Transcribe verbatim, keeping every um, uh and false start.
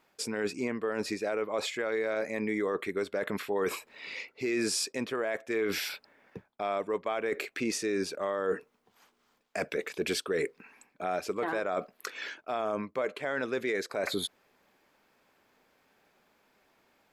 Listeners, Ian Burns, he's out of Australia and New York. He goes back and forth. His interactive uh, robotic pieces are epic. They're just great. Uh, so look yeah. that up. Um, but Karen Olivier's class was